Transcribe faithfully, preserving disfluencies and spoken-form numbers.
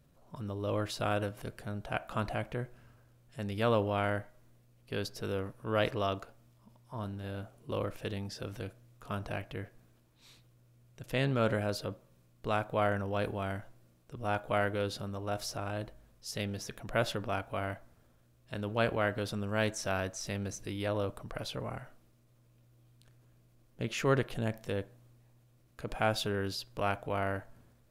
on the lower side of the contact contactor, and the yellow wire goes to the right lug on the lower fittings of the contactor. The fan motor has a black wire and a white wire. The black wire goes on the left side, same as the compressor black wire, and the white wire goes on the right side, same as the yellow compressor wire. Make sure to connect the capacitor's black wire